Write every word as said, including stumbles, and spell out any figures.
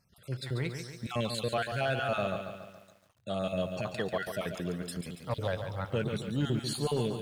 No, so I had uh, uh, pocket Wi-Fi delivered to me. Okay. But it was really slow